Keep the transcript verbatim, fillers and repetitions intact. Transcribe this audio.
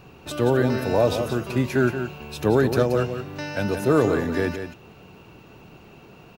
Historian, philosopher, teacher, storyteller, and the thoroughly engaged